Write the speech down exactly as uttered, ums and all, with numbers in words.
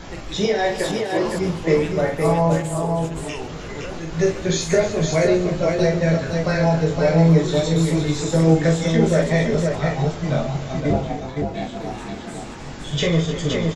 Gee, I can fake like oh, there's stress of wedding and stuff like that. Just plan out this wedding is just so because she was like, hey, you know, change the change.